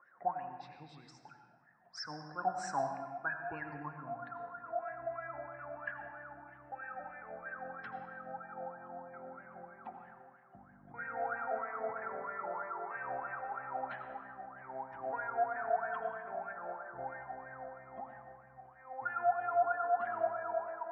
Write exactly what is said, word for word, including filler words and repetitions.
corrente e registro, som por um som batendo um no outro.